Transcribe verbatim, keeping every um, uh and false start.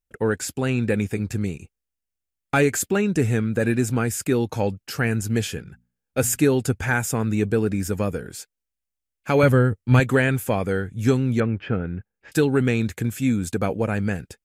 or explained anything to me. I explained to him that it is my skill called transmission, a skill to pass on the abilities of others. However, my grandfather, Jung Young Chun, still remained confused about what I meant.